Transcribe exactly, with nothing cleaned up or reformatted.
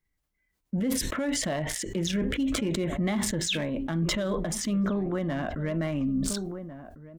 This process is repeated if necessary until a single winner remains.